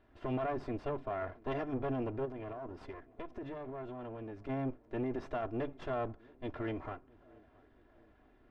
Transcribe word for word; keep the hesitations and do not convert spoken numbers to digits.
From what I've seen so far, they haven't been in the building at all this year. If the Jaguars want to win this game, they need to stop Nick Chubb and Kareem Hunt.